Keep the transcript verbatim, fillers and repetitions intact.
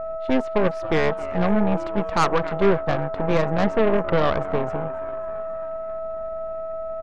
She is full of spirits and only needs to be taught what to do with them to be as nice a little girl as Daisy.